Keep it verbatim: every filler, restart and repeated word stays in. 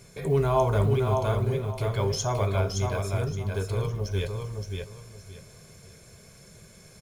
Una obra muy notable que causaba la admiración de todos los viajeros.